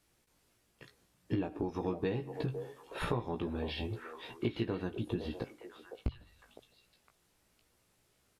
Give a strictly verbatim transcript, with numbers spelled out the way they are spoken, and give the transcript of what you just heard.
La pauvre bête, fort endommagée, était dans un piteux état.